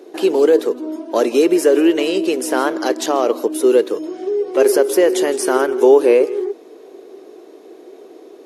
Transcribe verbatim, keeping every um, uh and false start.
की मूरत हो। और ये भी जरूरी नहीं कि इंसान अच्छा और खूबसूरत हो, पर सबसे अच्छा इंसान वो है